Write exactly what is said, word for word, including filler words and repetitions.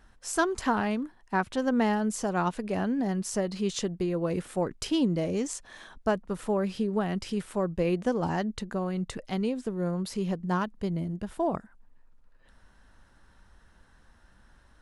Some time after the man set off again and said he should be away fourteen days, but before he went he forbade the lad to go into any of the rooms he had not been in before.